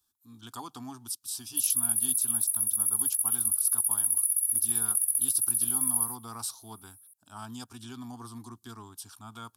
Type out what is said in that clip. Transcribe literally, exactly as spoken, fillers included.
Для кого-то может быть специфичная деятельность, там, не знаю, добыча полезных ископаемых, где есть определенного рода расходы, они определенным образом группируются, их надо